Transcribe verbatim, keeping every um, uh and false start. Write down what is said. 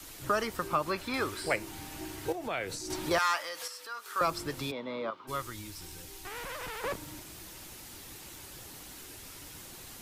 ready for public use. Wait, almost. Yeah, it still corrupts the D N A of whoever uses it.